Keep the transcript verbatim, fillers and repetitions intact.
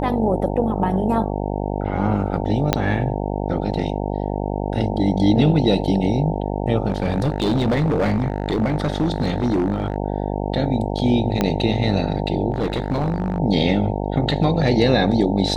đang ngồi tập trung học bài như nhau. À, hợp lý quá ta. Được hả chị? Ê, vậy, vậy nếu bây giờ chị nghĩ theo thằng xài nó kiểu như bán đồ ăn á, kiểu bán fast food nè, ví dụ ờ, cá viên chiên hay này kia, hay là kiểu về các món nhẹ, không, các món có thể dễ làm, ví dụ mì